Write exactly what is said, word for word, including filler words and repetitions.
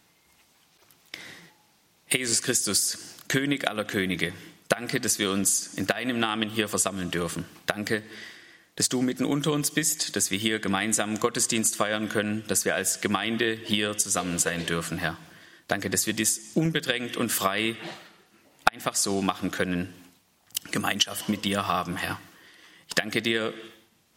Jesus Christus, König aller Könige, danke, dass wir uns in deinem Namen hier versammeln dürfen. Danke, dass du mitten unter uns bist, dass wir hier gemeinsam Gottesdienst feiern können, dass wir als Gemeinde hier zusammen sein dürfen, Herr. Danke, dass wir dies unbedrängt und frei einfach so machen können, Gemeinschaft mit dir haben, Herr. Ich danke dir